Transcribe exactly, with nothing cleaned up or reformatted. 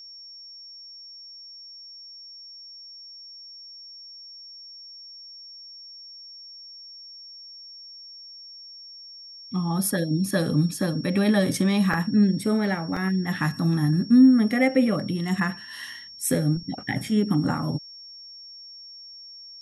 อ๋อเสริมเสริมเสริมไปด้วยเลยใช่ไหมคะอืมช่วงเวลาว่างนะคะตรงนั้นอืมมันก็ได้ประโยชน์ดีนะคะเสริมกับอาชีพของเรา